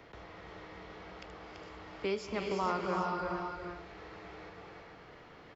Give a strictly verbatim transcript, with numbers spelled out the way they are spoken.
песня благо